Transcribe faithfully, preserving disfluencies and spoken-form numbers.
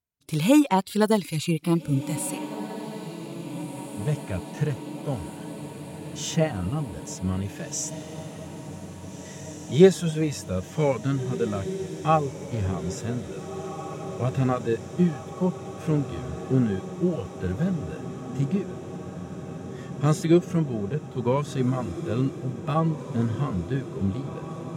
till hej at filadelfiakyrkan punkt se. Vecka tretton. Tjänandets manifest. Jesus visste att Fadern hade lagt allt i hans händer och att han hade utgått från Gud och nu återvände till Gud. Han steg upp från bordet, tog av sig manteln och band en handduk om livet.